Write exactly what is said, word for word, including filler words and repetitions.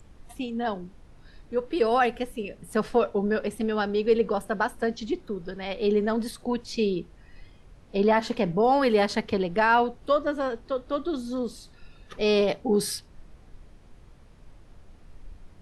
Sim, não. E o pior é que, assim, se eu for, o meu, esse meu amigo, ele gosta bastante de tudo, né? Ele não discute, ele acha que é bom, ele acha que é legal, todas a- to- todos os, é, os